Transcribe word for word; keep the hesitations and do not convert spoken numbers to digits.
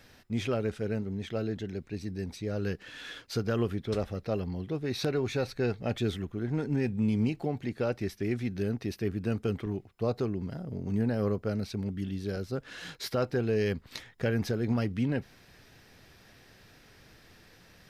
nici la referendum, nici la alegerile prezidențiale să dea lovitura fatală Moldovei, să reușească acest lucru. Deci nu, nu e nimic complicat, este evident, este evident pentru toată lumea. Uniunea Europeană se mobilizează, statele care înțeleg mai bine